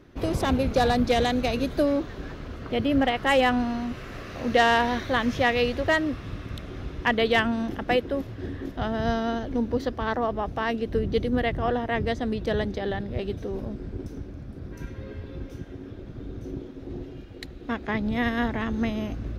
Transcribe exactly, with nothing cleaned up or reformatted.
Itu sambil jalan-jalan kayak gitu. Jadi mereka yang udah lansia kayak gitu kan ada yang apa itu uh, lumpuh separuh apa-apa gitu. Jadi mereka olahraga sambil jalan-jalan kayak gitu. Makanya rame.